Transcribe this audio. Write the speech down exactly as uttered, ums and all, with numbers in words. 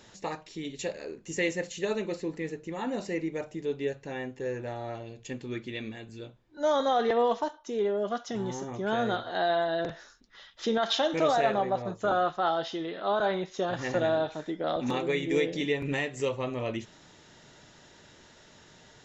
stacchi, cioè ti sei esercitato in queste ultime settimane o sei ripartito direttamente da centodue chili e mezzo? No, no, li avevo fatti, li avevo fatti ogni Ah, ok. settimana. eh, fino a Però cento sei erano arrivato. abbastanza facili, ora inizia a essere Eh, faticoso, ma quei due quindi... chili e mezzo fanno la differenza.